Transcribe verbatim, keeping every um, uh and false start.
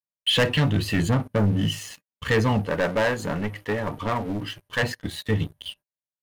Chacun de ces appendices présente à la base un nectaire brun-rouge presque sphérique.